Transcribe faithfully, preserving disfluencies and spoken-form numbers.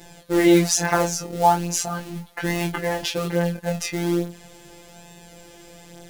Reeves has one son, three grandchildren, and two